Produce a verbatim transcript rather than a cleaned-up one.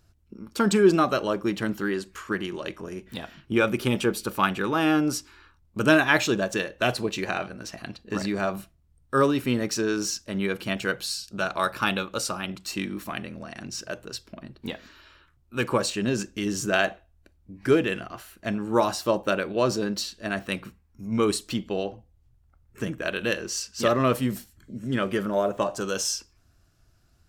Turn two is not that likely. Turn three is pretty likely. Yeah. You have the cantrips to find your lands, but then actually that's it. That's what you have in this hand, is right. You have early Phoenixes and you have cantrips that are kind of assigned to finding lands at this point. Yeah. The question is, is that good enough? And Ross felt that it wasn't, and I think most people think that it is. So yeah. I don't know if you've, you know, given a lot of thought to this.